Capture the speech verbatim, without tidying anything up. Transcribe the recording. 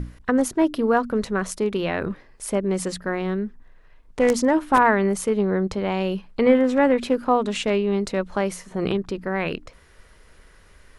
"I must make you welcome to my studio," said Missus Graham. "There is no fire in the sitting room today, and it is rather too cold to show you into a place with an empty grate."